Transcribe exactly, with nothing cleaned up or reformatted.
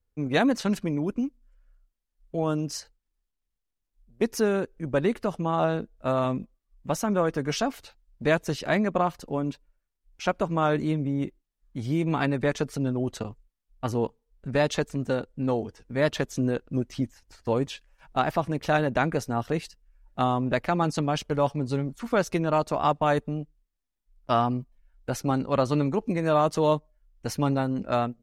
wir haben jetzt fünf Minuten und bitte überleg doch mal, ähm, was haben wir heute geschafft? Wer hat sich eingebracht? Und schreib doch mal irgendwie jedem eine wertschätzende Note. Also wertschätzende Note, wertschätzende Notiz zu Deutsch. Äh, einfach eine kleine Dankesnachricht. Ähm, da kann man zum Beispiel auch mit so einem Zufallsgenerator arbeiten, ähm, dass man, oder so einem Gruppengenerator, dass man dann äh,